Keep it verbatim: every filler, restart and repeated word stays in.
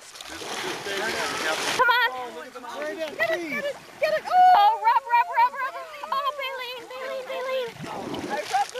Come on. Oh, get it, get it, get it. Oh, rub, rub, rub, rub. Oh, Baleen, Baleen, Baleen.